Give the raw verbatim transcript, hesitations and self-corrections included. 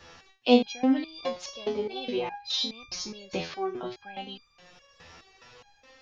In Germany and Scandinavia, schnapps means a form of brandy.